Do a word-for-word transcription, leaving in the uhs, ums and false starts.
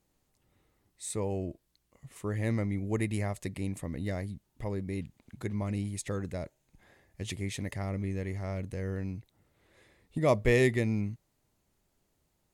So for him, I mean, what did he have to gain from it? Yeah, he probably made good money. He started that education academy that he had there, and he got big, and